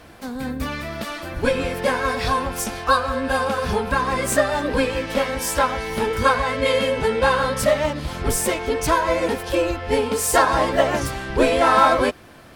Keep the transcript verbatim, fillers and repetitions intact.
We've got hopes on the horizon. We can't stop from climbing the mountain. We're sick and tired of keeping silent. We are